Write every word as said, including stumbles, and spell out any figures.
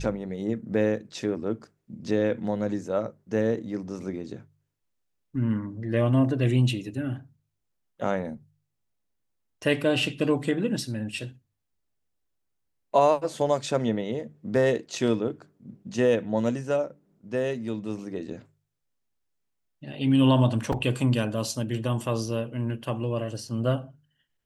Akşam Yemeği, B. Çığlık, C. Mona Lisa, D. Yıldızlı Gece. Hmm, Leonardo da Vinci'ydi değil mi? Aynen. Tekrar şıkları okuyabilir misin benim için? A. Son Akşam Yemeği, B. Çığlık, C. Mona Lisa, D. Yıldızlı Gece. Ya, emin olamadım. Çok yakın geldi aslında. Birden fazla ünlü tablo var arasında.